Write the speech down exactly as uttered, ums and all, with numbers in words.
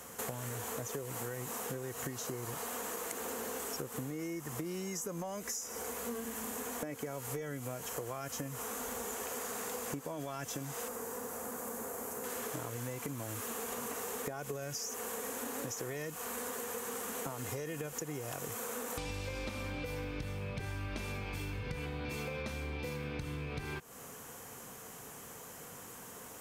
farming. That's really great. Really appreciate it. So for me, the bees, the monks, thank y'all very much for watching. Keep on watching. I'll be making money. God bless. Mister Ed, I'm headed up to the alley.